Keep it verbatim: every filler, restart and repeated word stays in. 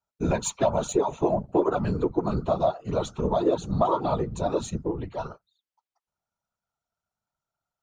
L'excavació fou pobrament documentada i les troballes mal analitzades i publicades.